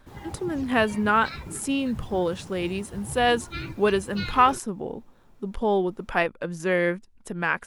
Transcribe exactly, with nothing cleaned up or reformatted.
Gentleman has not seen Polish ladies and says what is impossible, the Pole with the pipe observed to Max.